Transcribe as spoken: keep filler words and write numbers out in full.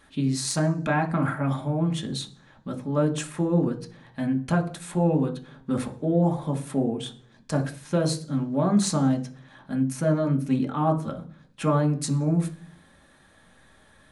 She sank back on her haunches, with lurch forward, and tugged forward with all her force, tugged first on one side and then on the other, trying to move